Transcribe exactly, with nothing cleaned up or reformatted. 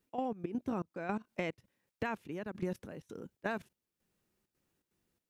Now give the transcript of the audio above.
år mindre gør, at der er flere, der bliver stressede. Der er